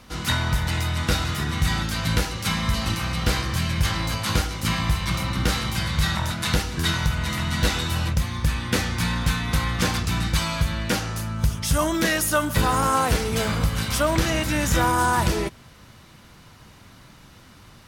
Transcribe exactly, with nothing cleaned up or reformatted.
Show me some fire, show me desire.